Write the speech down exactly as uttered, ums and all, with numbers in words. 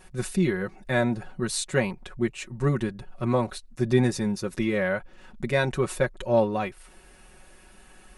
The fear and restraint which brooded amongst the denizens of the air began to affect all life.